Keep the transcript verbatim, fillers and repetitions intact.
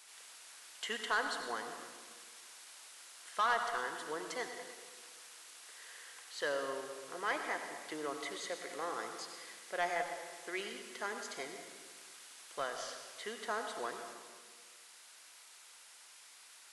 two times one, five times one-tenth. So I might have to do it on two separate lines, but I have three times ten plus two times one